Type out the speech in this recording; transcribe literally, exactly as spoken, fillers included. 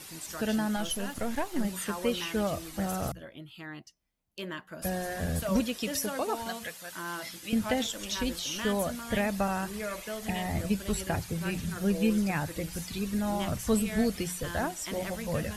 сторона нашої програми – це те, що будь-який психолог, наприклад, він теж вчить, що треба відпускати, вивільняти, потрібно позбутися да, свого болю.